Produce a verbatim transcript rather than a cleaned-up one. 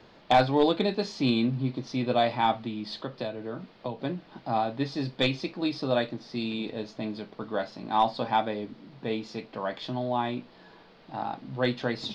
As we're looking at the scene, you can see that I have the script editor open. Uh, this is basically so that I can see as things are progressing. I also have a basic directional light, uh, ray trace